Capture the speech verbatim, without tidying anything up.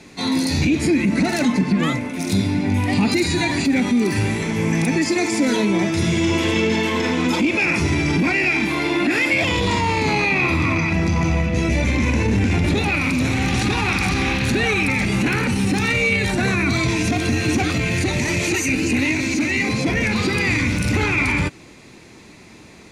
いついかなる時も果てしなく開く、果てしなく空が今我ら何をとはとはついさっさいさそそそそそれよそれよそれよそれ